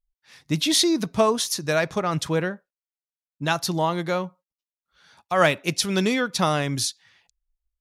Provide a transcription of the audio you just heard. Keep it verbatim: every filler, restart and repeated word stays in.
Did you see the post that I put on Twitter not too long ago? All right, it's from the New York Times,